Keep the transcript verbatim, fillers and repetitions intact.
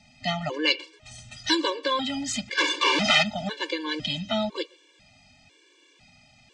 較努力。香港多宗涉及港版國安法嘅案件，包括